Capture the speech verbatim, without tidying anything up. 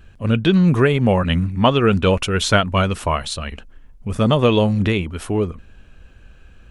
On a dim grey morning, mother and daughter sat by the fireside, with another long day before them.